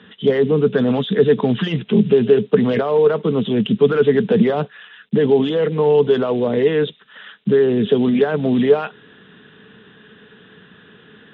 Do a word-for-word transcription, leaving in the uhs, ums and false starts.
y ahí es donde tenemos ese conflicto. Desde primera hora, pues nuestros equipos de la Secretaría de Gobierno, de la U A E S P, de Seguridad, de Movilidad,